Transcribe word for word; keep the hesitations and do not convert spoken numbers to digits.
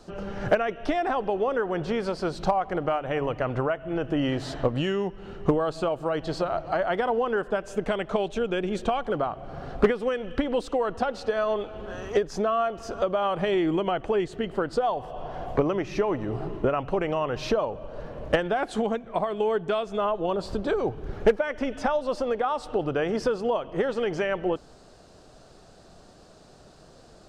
And I can't help but wonder when Jesus is talking about, hey, look, I'm directing at these of you who are self-righteous. I, I got to wonder if that's the kind of culture that he's talking about. Because when people score a touchdown, it's not about, hey, let my play speak for itself, but let me show you that I'm putting on a show. And that's what our Lord does not want us to do. In fact, he tells us in the gospel today, he says, look, here's an example of